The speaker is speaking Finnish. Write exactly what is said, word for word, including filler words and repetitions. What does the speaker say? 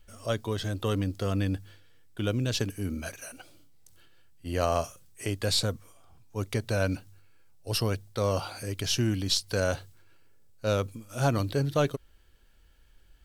aikoiseen toimintaan, niin kyllä minä sen ymmärrän. Ja ei tässä voi ketään osoittaa eikä syyllistää. Hän on tehnyt aika